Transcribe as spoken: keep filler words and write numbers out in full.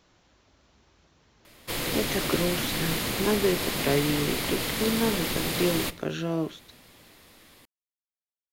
Это грустно. Надо это проверить. Тут не надо так делать, пожалуйста.